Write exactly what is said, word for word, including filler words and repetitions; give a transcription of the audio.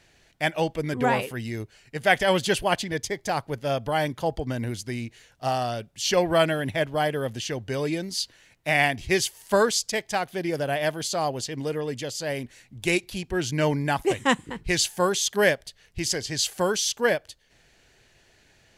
and open the door right. for you. In fact, I was just watching a TikTok with uh, Brian Koppelman, who's the uh, showrunner and head writer of the show Billions. And his first TikTok video that I ever saw was him literally just saying, gatekeepers know nothing. His first script, he says his first script